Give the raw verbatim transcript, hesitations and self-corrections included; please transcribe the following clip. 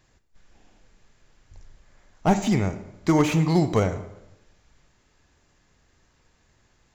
афина ты очень глупая